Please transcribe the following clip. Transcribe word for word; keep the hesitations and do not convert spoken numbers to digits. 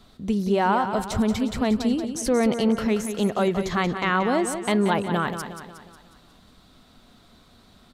The year of twenty twenty saw an increase in overtime hours and late nights.